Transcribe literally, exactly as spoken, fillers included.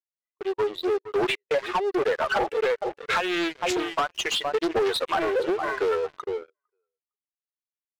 그리고 이제 놀이터 한두레라고 한두레 탈출반 출신들이 모여서 말이죠. 그, 그